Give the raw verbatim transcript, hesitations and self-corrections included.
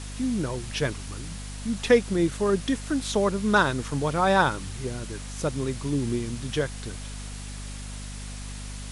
You know, gentlemen, you take me for a different sort of man from what I am," he added, suddenly gloomy and dejected.